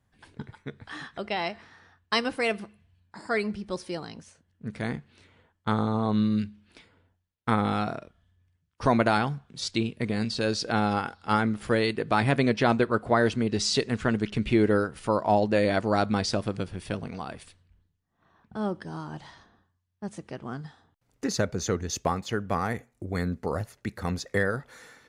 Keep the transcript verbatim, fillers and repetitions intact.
Okay. I'm afraid of hurting people's feelings. Okay. Um, uh, Chromodile, Steve, again, says, uh, I'm afraid by having a job that requires me to sit in front of a computer for all day, I've robbed myself of a fulfilling life. Oh, God. That's a good one. This episode is sponsored by When Breath Becomes Air.